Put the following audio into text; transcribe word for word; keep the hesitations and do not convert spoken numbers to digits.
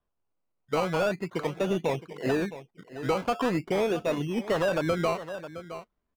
Non, non, c'est comme ça que je pense. Donc, chaque week-end, le samedi, quand même, la même date.